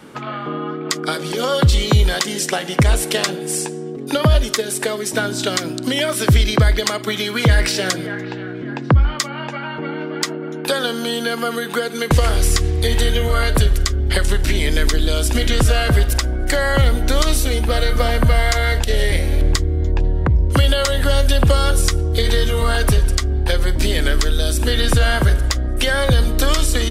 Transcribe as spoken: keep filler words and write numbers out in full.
I be O G, now this like the Cascans. Nobody test, can we stand strong. Me also feed back them a pretty reaction. Telling me never regret me past. It didn't worth it. Every pain, every loss, me deserve it. Girl, I'm too sweet, but if I back, yeah. Me no regret the past. It didn't worth it. Every pain, every loss, me deserve it. Girl, I'm too sweet.